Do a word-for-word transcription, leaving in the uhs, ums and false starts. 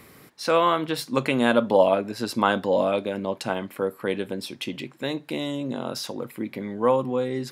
So I'm just looking at a blog. This is my blog, uh, No Time for Creative and Strategic Thinking, uh, Solar Freaking Roadways.